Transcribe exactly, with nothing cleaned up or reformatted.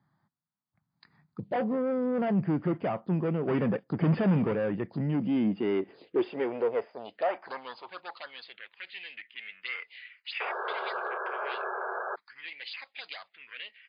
그 뻐근한 그 그렇게 아픈 거는 오히려 그 괜찮은 거래요. 이제 근육이 이제 열심히 운동했으니까 그러면서 회복하면서 더 커지는 느낌인데 샤프한 고통은 굉장히 막 샤프하게 아픈 거는